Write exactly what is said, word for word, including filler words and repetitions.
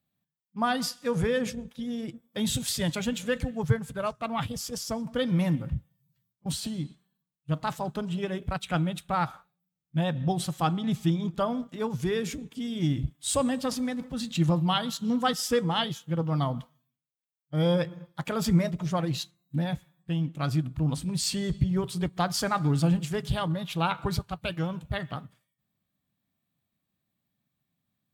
mas eu vejo que é insuficiente. A gente vê que o governo federal está numa recessão tremenda. Ou se já está faltando dinheiro aí praticamente para, né, Bolsa Família, enfim. Então, eu vejo que somente as emendas impositivas, mas não vai ser mais, vereador Arnaldo, é, aquelas emendas que o Juarez, né, tem trazido para o nosso município e outros deputados e senadores. A gente vê que realmente lá a coisa está pegando, apertada.